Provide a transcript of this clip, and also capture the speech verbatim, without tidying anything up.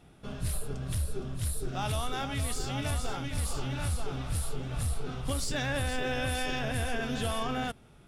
بلا نبینی سینه زن حسین جانم